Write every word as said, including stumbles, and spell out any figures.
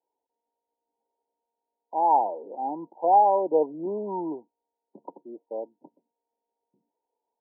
I am proud of you, he said.